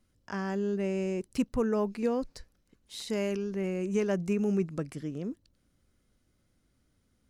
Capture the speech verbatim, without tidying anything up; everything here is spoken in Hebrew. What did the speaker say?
על uh, טיפולוגיות של uh, ילדים ומתבגרים.